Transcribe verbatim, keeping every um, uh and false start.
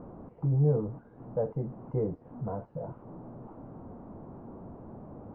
He knew that it did matter.